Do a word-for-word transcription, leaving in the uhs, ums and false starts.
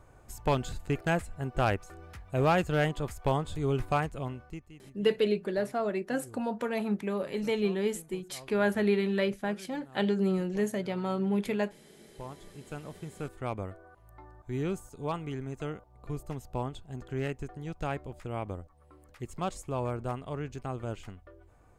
Sponge thickness and types. A wide range of sponge you will find on T T D. De películas favoritas, como por ejemplo el de Lilo y Stitch, que va a salir en live action, a los niños les ha llamado mucho la sponge. It's an offensive rubber. We used one millimeter custom sponge and created new type of rubber. It's much slower than original version.